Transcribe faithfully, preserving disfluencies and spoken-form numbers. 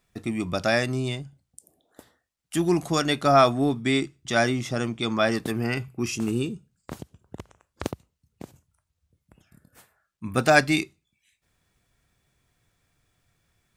लेकिन ये बताया नहीं है। चुगलखोर ने कहा, वो बेचारी शर्म के मारे तुम्हें कुछ नहीं बताती।